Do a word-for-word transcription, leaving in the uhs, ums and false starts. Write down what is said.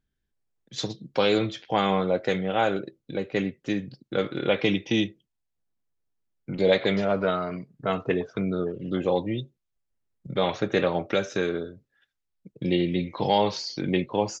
Sur- par exemple, tu prends la caméra, la qualité, la, la qualité de la caméra d'un d'un téléphone de- d'aujourd'hui, ben en fait, elle remplace euh, les les grosses les grosses